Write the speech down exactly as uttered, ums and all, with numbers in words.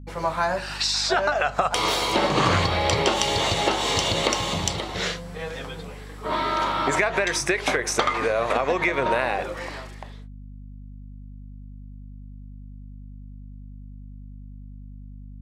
From Ohio. Shut uh, up. He's got better stick tricks than me, though. I will give him that.